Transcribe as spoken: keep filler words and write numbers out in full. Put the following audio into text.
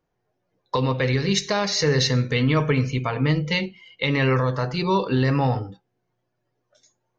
Como periodista se desempeñó principalmente en el rotativo Le Monde.